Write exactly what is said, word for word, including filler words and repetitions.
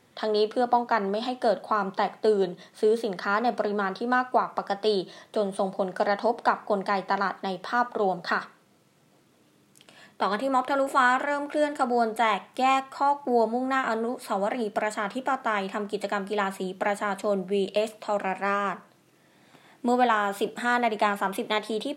ทั้งนี้เพื่อป้องกันไม่ให้เกิดความแตกตื่นซื้อสินค้าในปริมาณที่มากกว่าปกติจนส่งผลกระทบกับกลไกตลาดในภาพรวมค่ะต่อกันที่ม็อบทะลุฟ้าเริ่มเคลื่อนขบวนแจกแยกคอกวัวมุ่งหน้าอนุสาวรีย์ประชาธิปไตยทำกิจกรรมกีฬาสีประชาชน วี เอส ทรราชเมื่อเวลา สิบห้านาฬิกาสามสิบนาทีที่